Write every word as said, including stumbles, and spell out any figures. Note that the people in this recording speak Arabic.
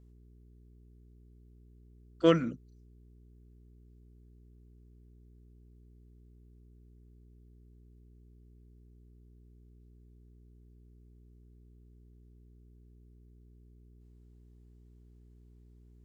كله.